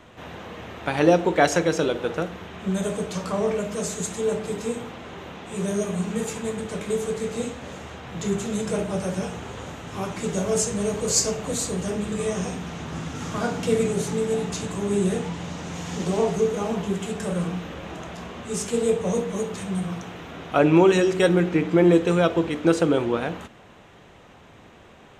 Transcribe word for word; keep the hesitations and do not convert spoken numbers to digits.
पहले आपको कैसा कैसा लगता था? मेरे को थकावट लगता, सुस्ती लगती थी, इधर उधर घूमने फिरने में तकलीफ होती थी, ड्यूटी नहीं कर पाता था। आपकी दवा से मेरे को सब कुछ सुविधा मिल गया है। आँख की भी रोशनी मेरी ठीक हो गई है, दौड़ धूप रहा हूँ, ड्यूटी कर रहा हूँ। इसके लिए बहुत बहुत धन्यवाद। अनमोल हेल्थ केयर में ट्रीटमेंट लेते हुए आपको कितना समय हुआ है?